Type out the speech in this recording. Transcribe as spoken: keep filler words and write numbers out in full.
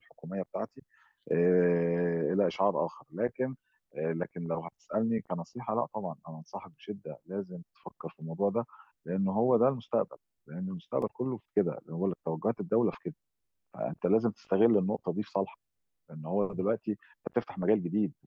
الحكوميه بتاعتي آه الى اشعار اخر. لكن آه لكن لو هتسالني كنصيحه، لا طبعا انا انصحك بشده لازم تفكر في الموضوع ده، لان هو ده المستقبل، لان المستقبل كله في كده، هو اللي توجهات الدوله في كده. فانت لازم تستغل النقطه دي في صالحك، لان هو دلوقتي بتفتح مجال جديد،